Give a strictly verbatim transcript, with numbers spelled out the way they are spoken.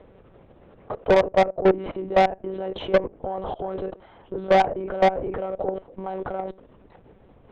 Кто такой себя и зачем он ходит за игра игроков в Майнкрафт?